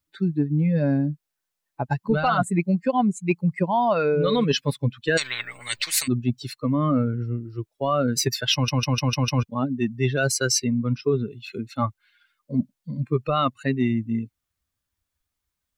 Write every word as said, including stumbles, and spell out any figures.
tous devenus euh, ah, pas copains, bah, hein, c'est des concurrents, mais c'est des concurrents. Euh... Non, non, mais je pense qu'en tout cas, le, le, on a tous un objectif commun, euh, je, je crois, euh, c'est de faire changer, changer, changer, changer, changer. Ouais, d- déjà, ça, c'est une bonne chose. Il faut, enfin, on, on peut pas après des, des